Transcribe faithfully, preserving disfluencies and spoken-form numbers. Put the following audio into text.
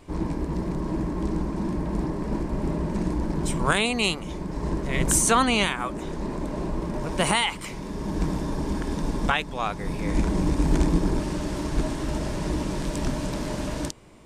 It's raining and it's sunny out. What the heck? Bike blogger here.